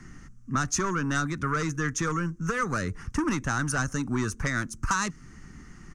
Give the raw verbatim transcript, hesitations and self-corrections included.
My children now get to raise their children their way. Too many times I think we as parents pipe